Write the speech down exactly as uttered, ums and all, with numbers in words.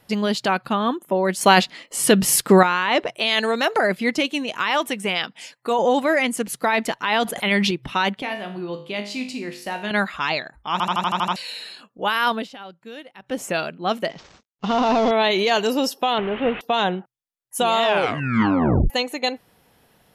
english.com forward slash subscribe. And remember, if you're taking the I E L T S exam, go over and subscribe to I E L T S Energy Podcast, and we will get you to your seven or higher. Wow, Michelle, good episode. Love this. All right. Yeah, this was fun. This was fun. So yeah. Thanks again